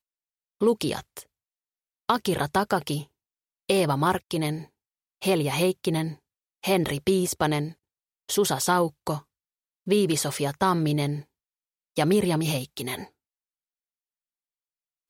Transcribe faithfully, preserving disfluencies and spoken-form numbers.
Lukijat: Akira Takaki, Eeva Markkinen, Helja Heikkinen, Henri Piispanen, Susa Saukko, Viivi-Sofia Tamminen ja Mirjami Heikkinen.